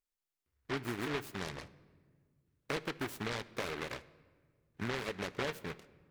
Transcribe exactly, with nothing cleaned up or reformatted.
Удивилась мама. Это письмо от Тайлера. Мой одноклассник